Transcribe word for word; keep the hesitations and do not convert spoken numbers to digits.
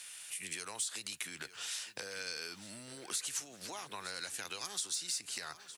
une violence ridicule. Euh, ce qu'il faut voir dans l'affaire de Reims aussi, c'est qu'il y a